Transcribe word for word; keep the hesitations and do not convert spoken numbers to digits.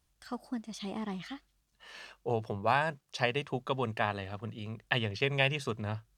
เขาควรจะใช้อะไรคะ? โอ้ ผมว่าใช้ได้ทุกกระบวนการเลยครับคุณอิ๊ง อะ อย่างเช่น ง่ายที่สุดเนาะ